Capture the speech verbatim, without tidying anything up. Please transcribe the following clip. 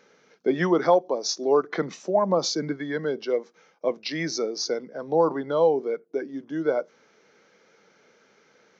that you would help us, Lord, conform us into the image of, of Jesus. And, and Lord, we know that, that you do that